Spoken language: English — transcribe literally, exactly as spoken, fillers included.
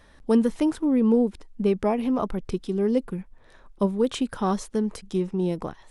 When the things were removed, they brought him a particular liquor, of which he caused them to give me a glass.